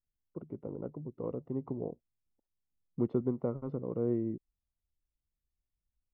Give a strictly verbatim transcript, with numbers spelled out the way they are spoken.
porque también la computadora tiene como muchas ventajas a la hora de,